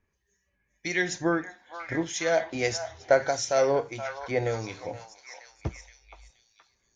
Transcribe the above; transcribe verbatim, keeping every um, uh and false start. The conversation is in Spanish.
Petersburg, Rusia y está casado y tiene un hijo.